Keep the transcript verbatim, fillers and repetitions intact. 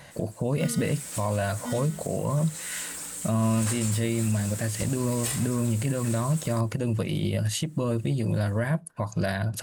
của khối ét pê ích hoặc là khối của uh, tê en giê mà người ta sẽ đưa đưa những cái đơn đó cho cái đơn vị shipper, ví dụ là Grab hoặc là